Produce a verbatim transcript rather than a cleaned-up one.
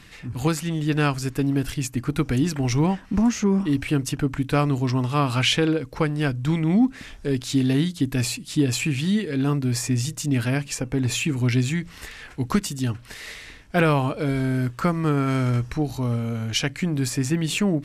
Roselyne Liénard, vous êtes animatrice des Cotopaïs, bonjour. Bonjour. Et puis un petit peu plus tard, nous rejoindra Rachel Coignat-Dounou, euh, qui est laïque, qui, est a, qui a suivi l'un de ses itinéraires qui s'appelle « Suivre Jésus au quotidien ». Alors, euh, comme euh, pour euh, chacune de ces émissions,